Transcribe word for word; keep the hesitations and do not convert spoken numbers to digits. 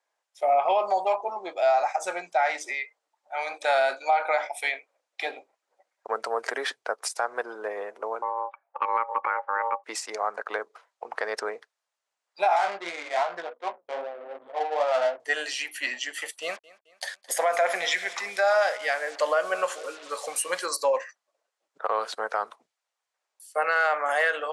فهو الموضوع كله بيبقى على حسب انت عايز ايه او انت دماغك رايحه فين كده. وانت ما قلتليش انت بتستعمل اللي هو بي سي وعندك لاب وامكانياته ايه؟ لا عندي عندي لابتوب اللي هو ديل جي في جي خمستاشر، بس طبعا انت عارف ان الجي خمستاشر ده يعني مطلعين منه فوق ال خمسمية اصدار. اه سمعت عنه. فانا معايا اللي هو